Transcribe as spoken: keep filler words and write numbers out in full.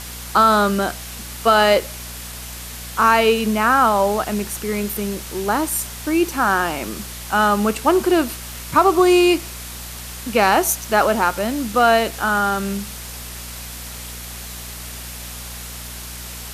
Um, but I now am experiencing less free time, um, which one could have probably guessed that would happen, but um,